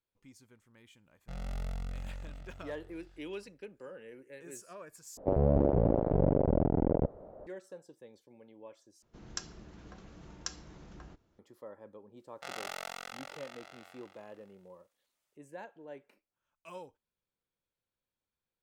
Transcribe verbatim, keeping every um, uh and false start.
piece of information, I think. And, uh, yeah, it was it was a good burn. It, it was, oh, it's a... Your sense of things from when you watch this... Too far ahead, but when he talks about, you can't make me feel bad anymore, is that like... Oh,